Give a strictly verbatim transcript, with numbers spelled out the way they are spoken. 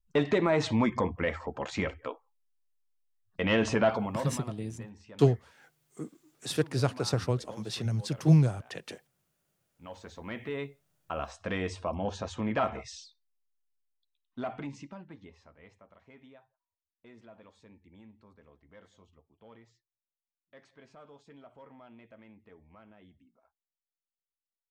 El tema es muy complejo, por cierto. En él se da como Presse gelesen. So, es wird gesagt, dass Herr Scholz auch ein bisschen damit zu tun gehabt hätte. No se somete a las tres famosas unidades. La principal belleza de esta tragedia es la de los sentimientos de los diversos locutores, expresados en la forma netamente humana y viva.